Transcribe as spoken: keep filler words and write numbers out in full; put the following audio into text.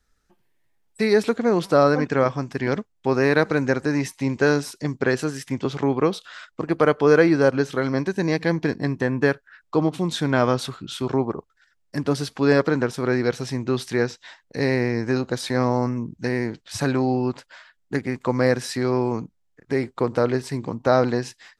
Sí, es lo que me gustaba de mi trabajo anterior, poder aprender de distintas empresas, distintos rubros, porque para poder ayudarles realmente tenía que empre- entender cómo funcionaba su, su rubro. Entonces pude aprender sobre diversas industrias eh, de educación, de salud, de que- comercio, de contables e incontables.